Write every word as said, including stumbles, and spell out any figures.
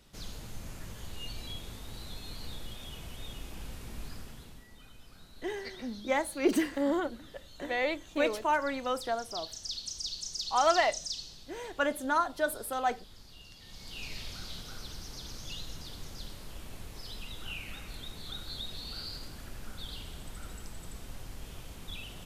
Yes, we do. Very cute. Which part were you most jealous of? All of it. But it's not just, so like,